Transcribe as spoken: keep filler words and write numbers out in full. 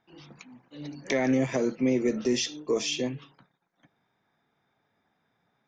Can you help me with this question?